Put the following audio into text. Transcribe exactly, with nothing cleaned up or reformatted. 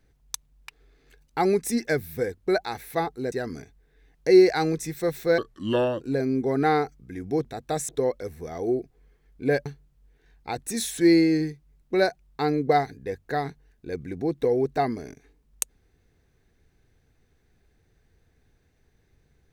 Aŋuti eve kple afã le sia me, eye aŋuti fefe la le ŋgɔ na blibo tatasitɔ eveawo. Le ati sue kple aŋgba ɖeka le blibotɔwo tame.